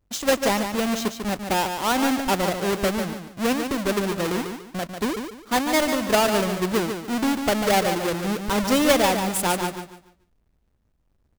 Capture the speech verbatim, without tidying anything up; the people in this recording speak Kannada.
ವಿಶ್ವ ಚಾಂಪಿಯನ್ಶಿಪ್ನತ್ತ ಆನಂದ್ ಅವರ ಓಟವು ಎಂಟು ಗೆಲುವುಗಳು ಮತ್ತು ಹನ್ನೆರಡು ಡ್ರಾಗಳೊಂದಿಗೆ ಇಡೀ ಪಂದ್ಯಾವಳಿಯಲ್ಲಿ ಅಜೇಯರಾಗಿ ಸಾಗಿತು.